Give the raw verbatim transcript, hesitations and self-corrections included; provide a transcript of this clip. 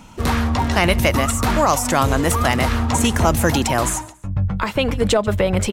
Planet Fitness. We're all strong on this planet. See Club for details. I think the job of being a teacher